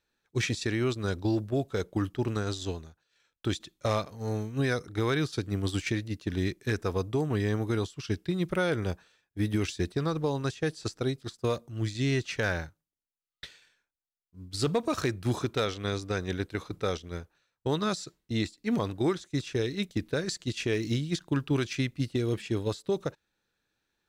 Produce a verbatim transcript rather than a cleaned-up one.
очень серьезная, глубокая культурная зона. То есть, ну, я говорил с одним из учредителей этого дома, я ему говорил: слушай, ты неправильно ведешь себя, тебе надо было начать со строительства музея чая. Забабахай двухэтажное здание или трехэтажное. У нас есть и монгольский чай, и китайский чай, и есть культура чаепития вообще Востока.